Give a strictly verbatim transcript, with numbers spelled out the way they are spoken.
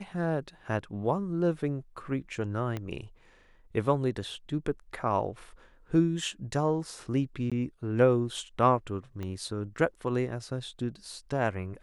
had had one living creature nigh me, if only the stupid calf, whose dull, sleepy low startled me so dreadfully as I stood staring